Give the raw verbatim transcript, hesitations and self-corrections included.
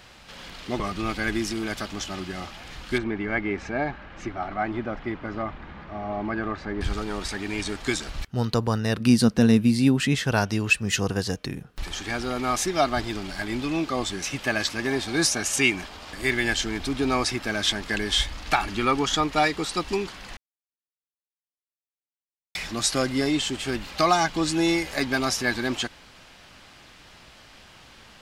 Maga a Duna Televízió, illetve most már ugye a közmédia egésze szivárványhidat képez a, a Magyarország és az anyaországi nézők között. Mondta Banner Géza televíziós és rádiós műsorvezető. És hogyha ezen a szivárványhídon elindulunk, ahhoz, hogy ez hiteles legyen, és az összes szín érvényesülni tudjon, ahhoz hitelesen kell és tárgyilagosan tájékoztatnunk. Nosztalgia is, úgyhogy találkozni egyben azt jelenti, hogy nem csak